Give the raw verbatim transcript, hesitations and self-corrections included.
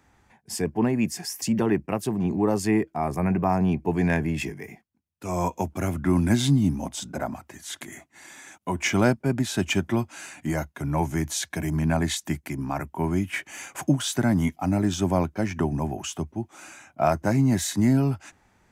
se ponejvíc střídaly pracovní úrazy a zanedbání povinné výživy. To opravdu nezní moc dramaticky. Oč lépe by se četlo, jak novic kriminalistiky Markovič v ústraní analyzoval každou novou stopu a tajně snil,